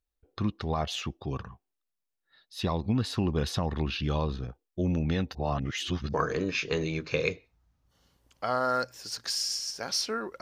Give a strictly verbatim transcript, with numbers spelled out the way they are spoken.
protelar socorro. Se alguma celebração religiosa ou momento lá no Orange in the U K? Uh, the successor,